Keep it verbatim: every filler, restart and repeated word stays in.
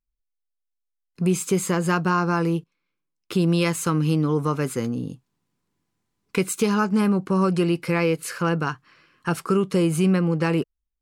Vy ste sa zabávali, kým ja som hynul vo väzení. Keď ste hladnému pohodili krajec chleba a v krutej zime mu dali